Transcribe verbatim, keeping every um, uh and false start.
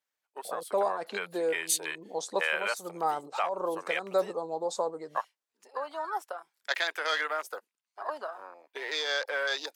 طبعا اكيد المواصلات في مصر مع الحر والكلام ده بيبقى الموضوع صعب جدا. Och Jonas då? Jag kan inte höger och vänster. Oj då. Det är eh,